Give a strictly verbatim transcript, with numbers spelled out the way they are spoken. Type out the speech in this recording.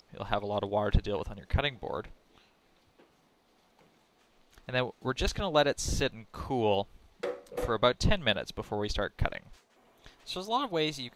you'll have a lot of wire to deal with on your cutting board. And then we're just going to let it sit and cool for about ten minutes before we start cutting. So there's a lot of ways you